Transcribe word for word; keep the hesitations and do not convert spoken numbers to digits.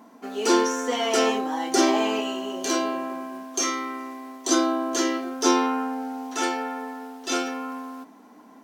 You say my name.